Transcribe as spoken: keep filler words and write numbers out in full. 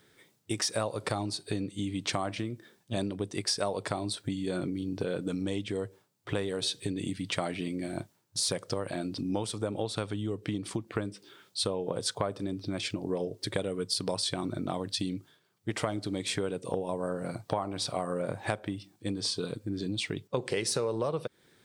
X L accounts in E V charging. And with X L accounts, we uh, mean the, the major players in the E V charging uh, sector. And most of them also have a European footprint. So it's quite an international role. Together with Sebastian and our team, we're trying to make sure that all our uh, partners are uh, happy in this uh, in this industry. Okay, so a lot of